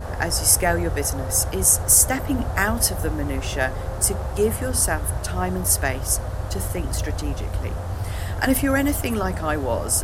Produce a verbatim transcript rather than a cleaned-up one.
as you scale your business is stepping out of the minutiae to give yourself time and space to think strategically. And if you're anything like I was,